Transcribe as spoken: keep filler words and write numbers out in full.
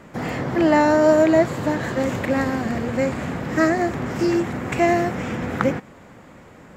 לא לפחד כלל והעיקר